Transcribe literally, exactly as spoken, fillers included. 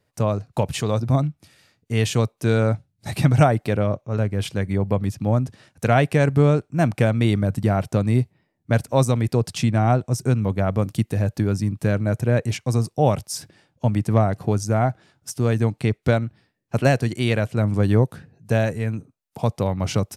kapcsolatban, és ott nekem Riker a, a legeslegjobb, amit mond. Hát Rikerből nem kell mémet gyártani, mert az, amit ott csinál, az önmagában kitehető az internetre, és az az arc, amit vág hozzá, az tulajdonképpen, hát lehet, hogy éretlen vagyok, de én hatalmasat